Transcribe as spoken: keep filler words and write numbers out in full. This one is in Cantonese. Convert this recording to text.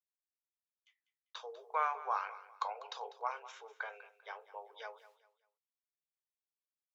土瓜灣港島灣附近有無遊？